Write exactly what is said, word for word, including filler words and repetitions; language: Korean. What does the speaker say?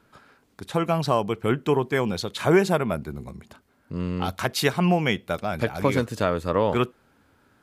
그 철강 사업을 별도로 떼어내서 자회사를 만드는 겁니다. 음. 아, 같이 한 몸에 있다가 백 퍼센트 자회사로. 그렇,